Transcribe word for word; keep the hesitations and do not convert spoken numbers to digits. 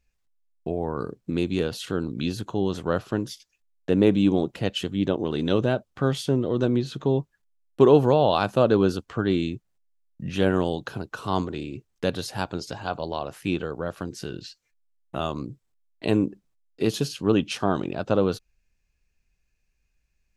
or maybe a certain musical is referenced, then maybe you won't catch if you don't really know that person or that musical. But overall, I thought it was a pretty general kind of comedy that just happens to have a lot of theater references. Um, and it's just really charming. I thought it was